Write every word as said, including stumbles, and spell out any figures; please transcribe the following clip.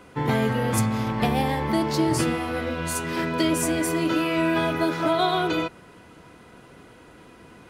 Beggars and the choosers, this is the year of the hunger.